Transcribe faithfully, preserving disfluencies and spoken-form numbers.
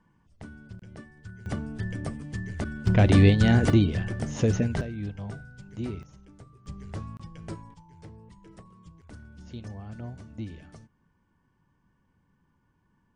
Caribeña día sesenta y uno diez. Sinuano día